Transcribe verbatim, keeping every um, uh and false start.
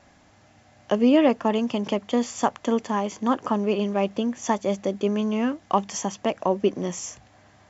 A video recording can capture subtleties not conveyed in writing, such as the demeanour of the suspect or witness.